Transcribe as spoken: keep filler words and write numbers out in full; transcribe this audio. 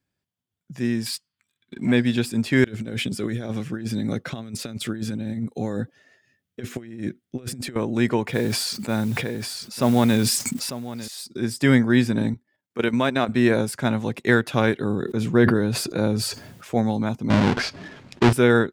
these maybe just intuitive notions that we have of reasoning, like common sense reasoning, or if we listen to a legal case, then case someone is someone is, is doing reasoning, but it might not be as kind of like airtight or as rigorous as formal mathematics. Is there